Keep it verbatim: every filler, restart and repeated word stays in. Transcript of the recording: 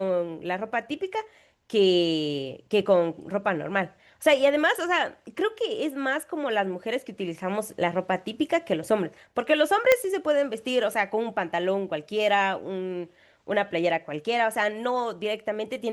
con la ropa típica que, que con ropa normal. O sea, y además, o sea, creo que es más como las mujeres que utilizamos la ropa típica que los hombres. Porque los hombres sí se pueden vestir, o sea, con un pantalón cualquiera, un, una playera cualquiera. O sea, no directamente tienen